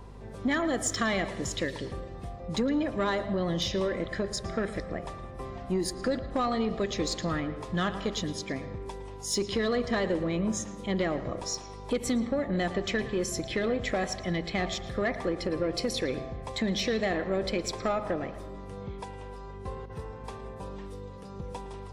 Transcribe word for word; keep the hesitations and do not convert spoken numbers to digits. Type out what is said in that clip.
Now let's tie up this turkey. Doing it right will ensure it cooks perfectly. Use good quality butcher's twine, not kitchen string. Securely tie the wings and elbows. It's important that the turkey is securely trussed and attached correctly to the rotisserie to ensure that it rotates properly.